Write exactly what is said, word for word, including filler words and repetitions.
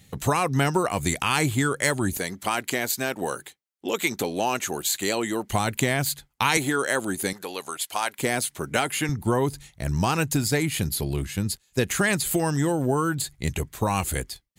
a proud member of the I Hear Everything Podcast Network. Looking to launch or scale your podcast? I Hear Everything delivers podcast production, growth, and monetization solutions that transform your words into profit.